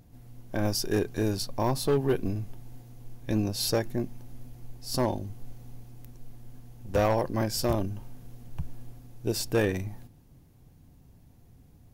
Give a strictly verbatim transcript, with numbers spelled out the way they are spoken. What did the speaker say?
as it is also written in the second Psalm, Thou art my son, this day